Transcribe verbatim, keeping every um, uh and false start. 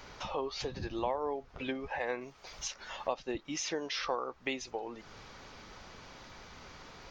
Hosted the Laurel Blue Hens of the Eastern Shore Baseball League.